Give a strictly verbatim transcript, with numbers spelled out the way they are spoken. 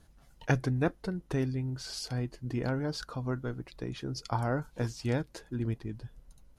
At the Neptune tailings site the areas covered by vegetation are, as yet, limited.